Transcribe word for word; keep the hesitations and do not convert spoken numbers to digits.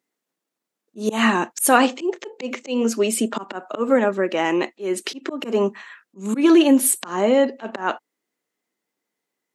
Yeah. So I think the big things we see pop up over and over again is people getting really inspired about